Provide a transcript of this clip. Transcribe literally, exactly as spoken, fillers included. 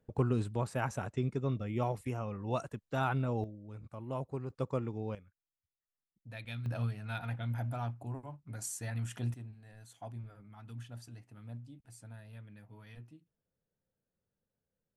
وكل اسبوع ساعة ساعتين كده نضيعوا فيها الوقت بتاعنا ونطلعوا كل الطاقة اللي جوانا. ده جامد قوي. انا انا كمان بحب العب كوره، بس يعني مشكلتي ان صحابي ما ما عندهمش نفس الاهتمامات دي، بس انا هي من هواياتي.